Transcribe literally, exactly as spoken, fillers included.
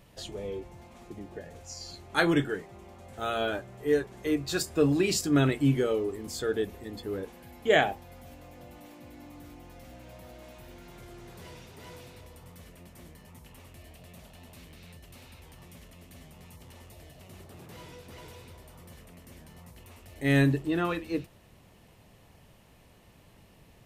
best way to do credits. I would agree. Uh, it it just the least amount of ego inserted into it. Yeah. And you know it. it